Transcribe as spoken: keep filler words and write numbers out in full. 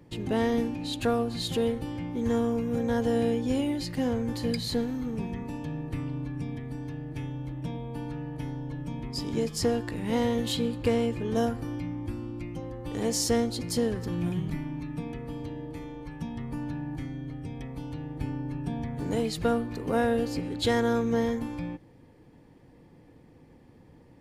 Ben strolls the street, you know another year's come too soon. So you took her hand, she gave a look, and it sent you to the moon. And they spoke the words of a gentleman,